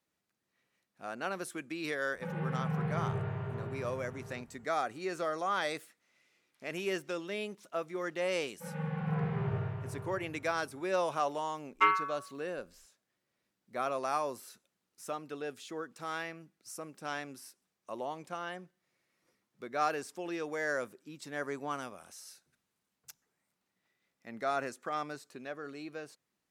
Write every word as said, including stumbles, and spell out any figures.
Uh, none of us would be here if it were not for God. You know, we owe everything to God. He is our life, and He is the length of your days. It's according to God's will how long each of us lives. God allows some to live short time, sometimes a long time, but God is fully aware of each and every one of us. And God has promised to never leave us